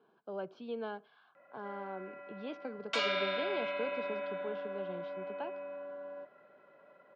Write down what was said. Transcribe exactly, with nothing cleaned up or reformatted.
латино, ам, есть как бы такое предубеждение, что это всё-таки больше для женщин. Это так?